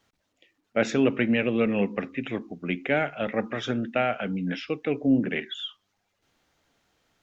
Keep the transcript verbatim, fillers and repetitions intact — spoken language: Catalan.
Va ser la primera dona del Partit Republicà a representar a Minnesota al Congrés.